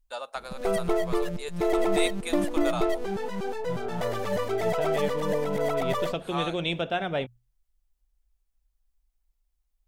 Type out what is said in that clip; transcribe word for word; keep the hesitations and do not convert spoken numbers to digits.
ज्यादा ताकतवर इंसानों के पास होती है, तुम देख के उसको डरा दो। मेरे को ये तो सब तो मेरे को नहीं पता ना भाई।